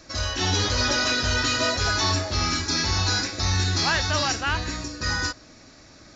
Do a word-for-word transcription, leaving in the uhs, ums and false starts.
Vai, esta guarda.